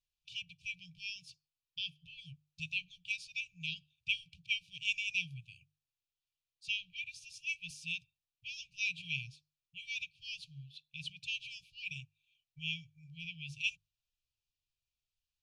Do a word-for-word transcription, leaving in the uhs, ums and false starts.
keep the Cleveland Browns off board. Did that work yesterday? No. They were prepared for any and everything. So where does this leave us, Sid? Well, I'm glad you asked. You're at a crossroads, as we told you on Friday, where, where there was any